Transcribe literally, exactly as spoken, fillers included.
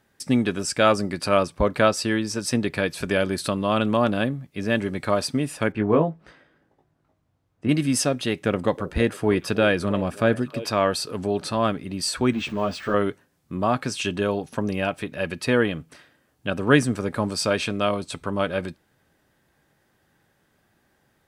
Listening to the Scars and Guitars podcast series that syndicates for the A-List Online, and my name is Andrew Mackay-Smith. Hope you're well. The interview subject that I've got prepared for you today is one of my favourite guitarists of all time. It is Swedish maestro Marcus Gerdell from the outfit Avatarium. Now, the reason for the conversation, though, is to promote Avatarium.